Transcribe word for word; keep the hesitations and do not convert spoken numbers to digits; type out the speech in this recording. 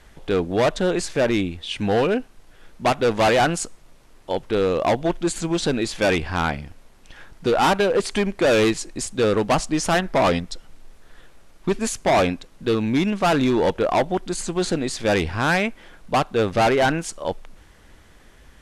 The water is very small, but the variance of the output distribution is very high. The other extreme case is the robust design point. With this point, the mean value of the output distribution is very high, but the variance of